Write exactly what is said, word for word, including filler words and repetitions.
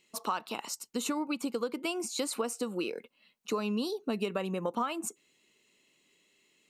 Podcast, the show where we take a look at things just west of weird. Join me, my good buddy Mabel Pines,